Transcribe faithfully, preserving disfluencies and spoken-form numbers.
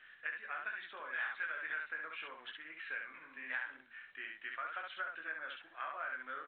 alle de andre historier, jeg fortæller i det her stand-up show, er måske ikke sande, men det er, ja. det, det er faktisk ret svært det der med at skulle arbejde med